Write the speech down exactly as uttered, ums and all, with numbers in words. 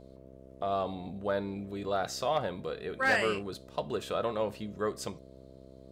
um, when we last saw him, but it right. never was published. So I don't know if he wrote some